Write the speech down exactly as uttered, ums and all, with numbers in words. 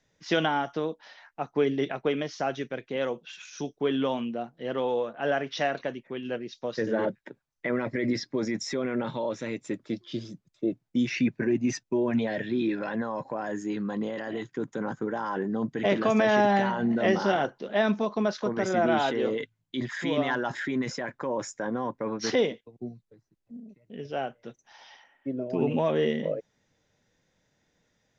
A, quelli, a quei messaggi perché ero su quell'onda, ero alla ricerca di quelle risposte. Esatto, è una predisposizione, una cosa che se ti, ci, se ti ci predisponi arriva, no? Quasi in maniera del tutto naturale, non perché è la come, stai cercando, esatto, ma è un po' come ascoltare come la radio. Dice, il fine wow. alla fine si accosta, no? Proprio perché sì, comunque, esatto. Tu muovi... Poi.